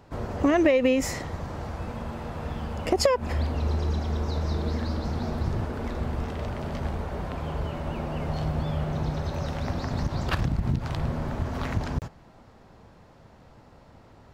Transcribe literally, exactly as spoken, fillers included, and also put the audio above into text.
Come on, babies. Catch up.